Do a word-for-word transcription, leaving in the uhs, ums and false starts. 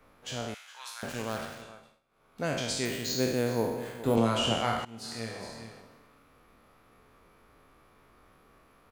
začali označovať najčastejšie svätého Tomáša Akvinského.